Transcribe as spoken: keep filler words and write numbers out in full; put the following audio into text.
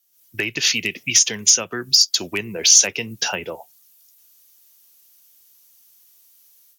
They defeated Eastern Suburbs to win their second title.